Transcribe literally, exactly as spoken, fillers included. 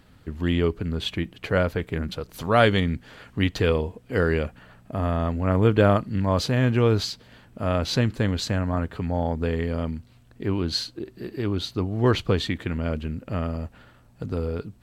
They reopened the street to traffic, and it's a thriving retail area. Um, when I lived out in Los Angeles, uh, same thing with Santa Monica Mall. They um, it was it was the worst place you can imagine. Uh, the